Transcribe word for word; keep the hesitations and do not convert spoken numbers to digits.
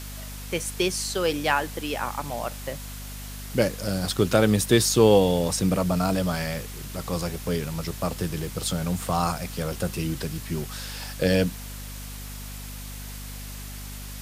te stesso e gli altri a, a morte. Beh, eh, ascoltare me stesso sembra banale, ma è la cosa che poi la maggior parte delle persone non fa e che in realtà ti aiuta di più. Eh,